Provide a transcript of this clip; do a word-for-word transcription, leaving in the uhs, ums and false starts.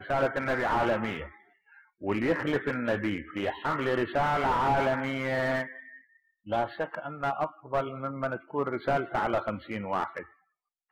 رسالة النبي عالمية، واللي يخلف النبي في حمل رسالة عالمية لا شك أن أفضل ممن تكون رسالته على خمسين واحد.